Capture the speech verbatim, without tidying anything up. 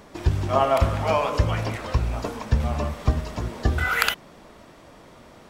No, no, well, it's my